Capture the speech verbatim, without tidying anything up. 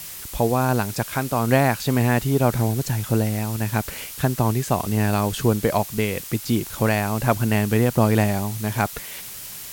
เพราะว่าหลังจากขั้นตอนแรกใช่ไหมฮะที่เราทำความเข้าใจเขาแล้วนะครับขั้นตอนที่สองเนี่ยเราชวนไปออกเดทไปจีบเขาแล้วทำคะแนนไปเรียบร้อยแล้วนะครับ